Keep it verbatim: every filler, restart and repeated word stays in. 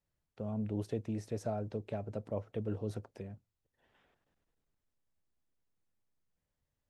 तो हम दूसरे तीसरे साल तो क्या पता प्रॉफिटेबल हो सकते हैं।